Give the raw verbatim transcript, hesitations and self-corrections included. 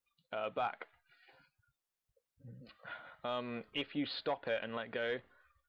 uh, back. Um, if you stop it and let go,